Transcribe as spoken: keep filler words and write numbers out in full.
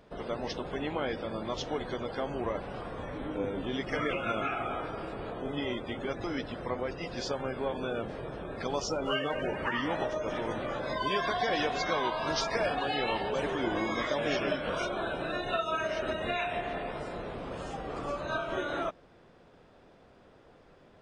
Потому что понимает она, насколько Накамура э, великолепно умеет и готовить, и проводить, и самое главное, колоссальный набор приемов, которым... У нее такая, я бы сказал, мужская манера борьбы у Накамуры.